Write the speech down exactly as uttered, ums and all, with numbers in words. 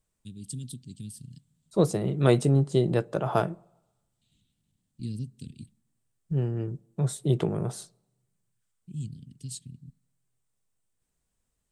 やっぱいちまんちょっとできますよね。そうですね。まあ一日だったら、はい。いや、だったらいい、うん、おいいと思います。いいな、確かに。